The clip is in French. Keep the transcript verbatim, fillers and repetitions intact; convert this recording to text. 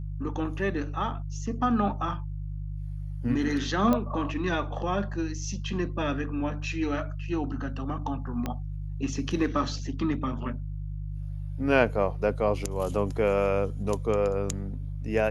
le contraire de A, c'est pas non A. Mmh. Mais les gens continuent à croire que si tu n'es pas avec moi, tu es, tu es obligatoirement contre moi. Et ce qui n'est pas, ce qui n'est pas vrai. D'accord, d'accord, je vois. Donc, euh, donc, euh, il y a